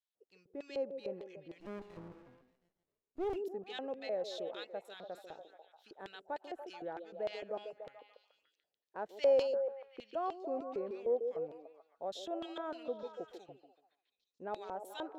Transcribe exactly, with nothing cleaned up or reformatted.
mpem ebien ne aduonu. Wunti bia no bɛyɛ hyew ankasa ankasa fi anapa kɛse awurade bɛyɛ dɔm kwan. Afei, fi dɔm kumpem orokɔ no, ɔhyew no n'ano bu kɔkɔm, na wasan